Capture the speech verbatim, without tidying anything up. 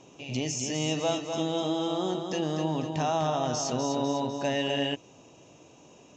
जिस वक्त उठा सो कर